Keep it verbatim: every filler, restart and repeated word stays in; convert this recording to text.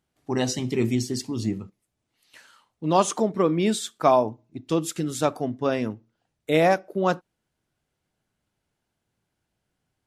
por essa entrevista exclusiva. O nosso compromisso, Cal, e todos que nos acompanham, é com a